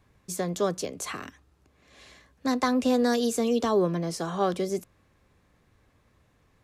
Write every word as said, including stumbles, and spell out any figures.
医生做检查。那当天呢，医生遇到我们的时候，就是